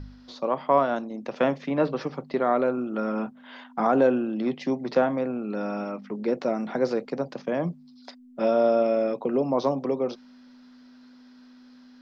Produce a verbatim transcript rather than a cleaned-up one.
الصراحة يعني انت فاهم، في ناس بشوفها كتير على ال على اليوتيوب بتعمل آه، فلوجات عن حاجة زي كده، انت فاهم. آه كلهم معظمهم بلوجرز.